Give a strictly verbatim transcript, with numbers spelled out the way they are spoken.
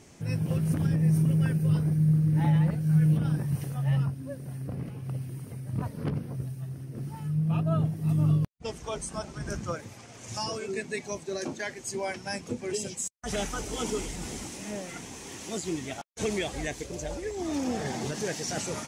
Of course, it's not mandatory. Now you can take off the life jackets. You are ninety percent. J'avais pas trois jours. trois jours, il a fait comme ça. Il a fait ça chaud.